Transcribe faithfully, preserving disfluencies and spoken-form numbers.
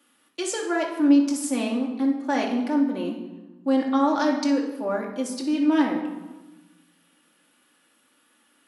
Is it right for me to sing and play in company when all I do it for is to be admired?